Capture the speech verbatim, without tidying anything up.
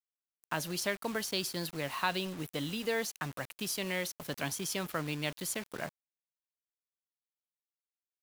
as we share conversations we are having with the leaders and practitioners of the transition from linear to circular.